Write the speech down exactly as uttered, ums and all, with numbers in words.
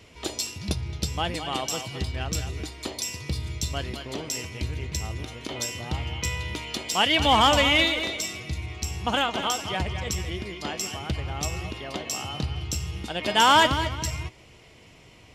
મારી માં અવશ્ય મ્યાલ મારી ગોને ઢેગડી થાલું જતો હે બાપ મારી મોહાળી મારા બાપ જાચે દેવી મારી માં ગાવડી કહેવાય બાપ અને કદાચ